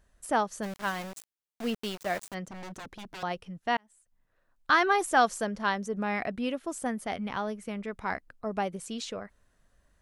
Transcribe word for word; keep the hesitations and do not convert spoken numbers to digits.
self sometimes. We thieves are sentimental people, I confess. I myself sometimes admire a beautiful sunset in Alexandra Park or by the seashore.